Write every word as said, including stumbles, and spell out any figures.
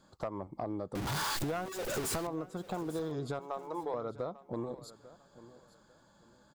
Tamam, anladım. Yani sen anlatırken bile heyecanlandım bu arada. Onu